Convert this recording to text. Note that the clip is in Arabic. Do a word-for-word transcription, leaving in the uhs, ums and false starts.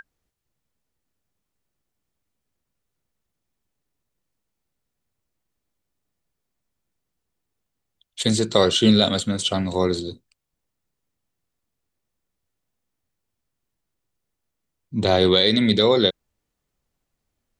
ألفين وستة وعشرين، لا ما سمعتش عنه خالص ده. ده هيبقى انمي ده ولا؟